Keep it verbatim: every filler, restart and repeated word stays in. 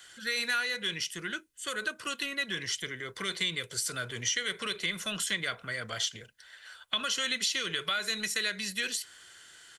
R N A'ya dönüştürülüp sonra da proteine dönüştürülüyor. Protein yapısına dönüşüyor ve protein fonksiyon yapmaya başlıyor. Ama şöyle bir şey oluyor. Bazen mesela biz diyoruz